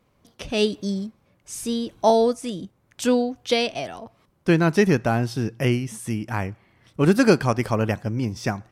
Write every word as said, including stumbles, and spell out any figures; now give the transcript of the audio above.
K E C O Z 猪 J L。 对，那这题的答案是 A C I。 我觉得这个考题考了两个面向，